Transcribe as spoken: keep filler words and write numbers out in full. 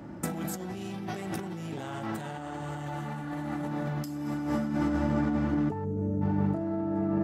Mulțumim pentru mila ta.